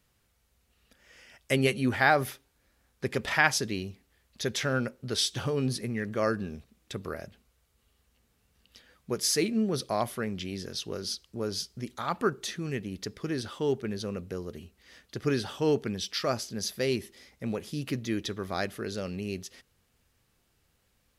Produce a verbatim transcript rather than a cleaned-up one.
And yet you have the capacity to turn the stones in your garden to bread. What Satan was offering Jesus was, was the opportunity to put his hope in his own ability, to put his hope and his trust and his faith in what he could do to provide for his own needs.